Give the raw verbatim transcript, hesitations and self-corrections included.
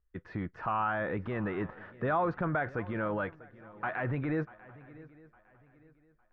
to tie again. They it, they always come back. It's like you know, like I, I think it is.